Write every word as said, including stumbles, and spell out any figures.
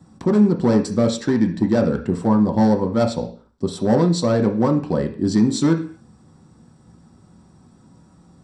Putting the plates thus treated together to form the hull of a vessel, the swollen side of one plate is inserted